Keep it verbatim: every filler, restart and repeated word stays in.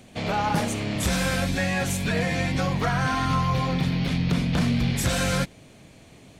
Let's turn this thing around.